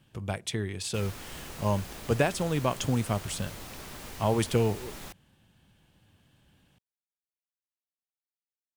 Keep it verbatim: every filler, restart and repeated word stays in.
of bacteria. So, um, but that's only about twenty-five percent. I always tell